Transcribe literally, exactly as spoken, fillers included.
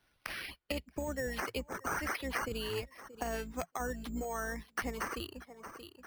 It borders its sister city of Ardmore, Tennessee.